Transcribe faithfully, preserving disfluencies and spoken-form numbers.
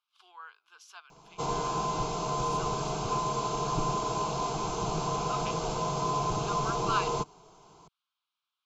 for the seven feet. Okay, number five.